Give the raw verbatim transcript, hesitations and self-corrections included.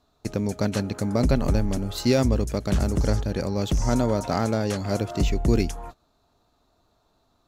ditemukan dan dikembangkan oleh manusia merupakan anugerah dari Allah Subhanahu wa Ta'ala yang harus disyukuri.